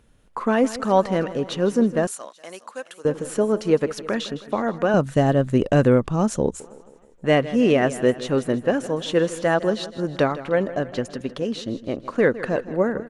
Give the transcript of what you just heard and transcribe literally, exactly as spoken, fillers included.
Christ called him a chosen vessel and equipped with a facility of expression far above that of the other apostles, that he, as the chosen vessel, should establish the doctrine of justification in clear-cut words.